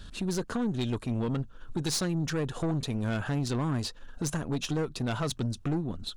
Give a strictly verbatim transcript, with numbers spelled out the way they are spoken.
She was a kindly-looking woman, with the same dread haunting her hazel eyes as that which lurked in her husband's blue ones.